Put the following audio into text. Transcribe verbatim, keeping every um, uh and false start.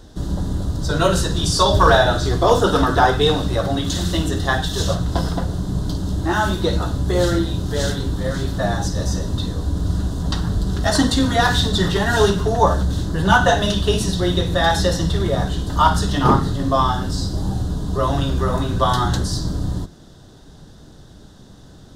So notice that these sulfur atoms here, both of them are divalent. They have only two things attached to them. Now you get a very, very, very fast S N two. S N two reactions are generally poor. There's not that many cases where you get fast S N two reactions. Oxygen-oxygen bonds, bromine-bromine bonds.